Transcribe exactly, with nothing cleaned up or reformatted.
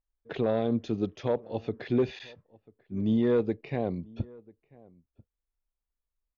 climb to the top of a cliff near the camp.